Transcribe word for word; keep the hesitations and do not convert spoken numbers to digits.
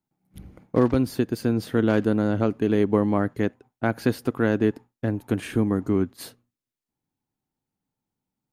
Urban citizens relied on a healthy labor market, access to credit, and consumer goods.